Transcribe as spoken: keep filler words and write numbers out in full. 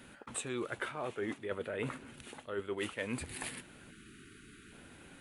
to a car boot the other day, over the weekend,